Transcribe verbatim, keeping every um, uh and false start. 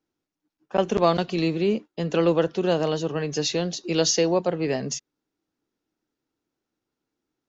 Cal trobar un equilibri entre l'obertura de les organitzacions i la seua pervivència.